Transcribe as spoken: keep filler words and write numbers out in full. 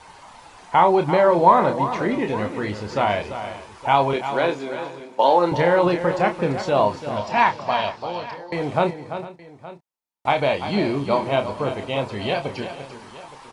How would marijuana be treated in a free society? How would its residents voluntarily protect themselves from attack by a authoritarian country? I bet you don't have the perfect answer yet, but you're